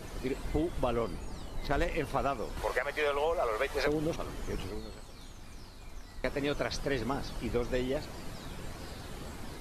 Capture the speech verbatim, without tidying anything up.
U balón. Sale enfadado. Porque ha metido el gol a los veinte segundos, a los dieciocho segundos. Ha tenido otras tres más y dos de ellas